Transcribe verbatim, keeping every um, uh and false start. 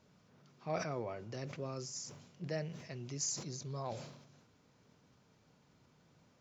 However, that was then and this is now.